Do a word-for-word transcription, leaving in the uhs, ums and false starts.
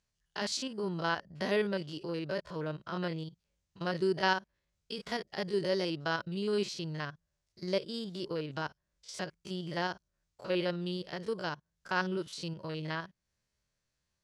ꯑꯁꯤꯒꯨꯝꯕ ꯙꯔꯃꯒꯤ ꯑꯣꯏꯕ ꯊꯧꯔꯝ ꯑꯃꯅꯤ, ꯃꯗꯨꯗ ꯏꯊꯠ ꯑꯗꯨꯗ ꯂꯩꯕ ꯃꯤꯑꯣꯏꯁꯤꯡꯅ ꯂꯏꯒꯤ ꯑꯣꯏꯕ ꯁꯛꯇꯤꯗ ꯈꯣꯏꯔꯝꯃꯤ ꯑꯗꯨꯒ ꯀꯥꯡꯂꯨꯞꯁꯤꯡ ꯑꯣꯏꯅ